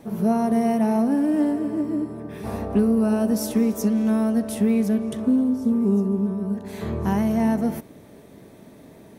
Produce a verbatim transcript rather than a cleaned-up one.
Far that I went, blue are the streets and all the trees are too. I have a